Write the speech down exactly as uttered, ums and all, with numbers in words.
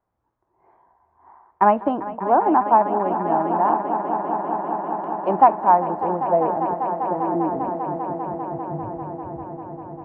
And I think growing up, I've always known that. In fact, I was always very unexpected.